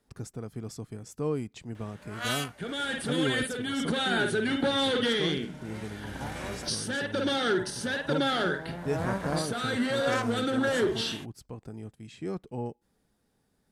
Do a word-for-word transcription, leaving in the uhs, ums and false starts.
פודקאסט על הפילוסופיה הסטואית, שמי ברק קידר. Come on, Tony, it's a new class, a new ball game. Set the mark, set the mark. Side hill, run the ridge. ייעוץ פרטניות ואישיות, או